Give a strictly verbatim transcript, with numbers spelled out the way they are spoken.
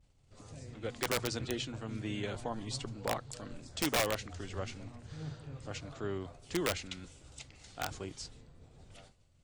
We've got good representation from the uh, former Eastern Bloc, from two Belarusian crews, Russian, Russian crew, two Russian athletes.